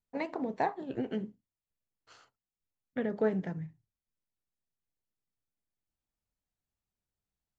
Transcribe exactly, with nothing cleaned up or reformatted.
como tal. Mm, mm. Pero cuéntame.